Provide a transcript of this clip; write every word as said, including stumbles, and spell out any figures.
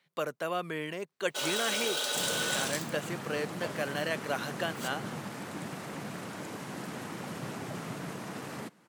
परतावा मिळणे कठीण आहे, कारण तसे प्रयत्न करणाऱ्या ग्राहकांना